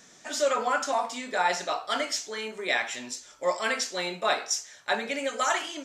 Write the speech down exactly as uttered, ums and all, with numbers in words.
Episode, I want to talk to you guys about unexplained reactions or unexplained bites. I've been getting a lot of emails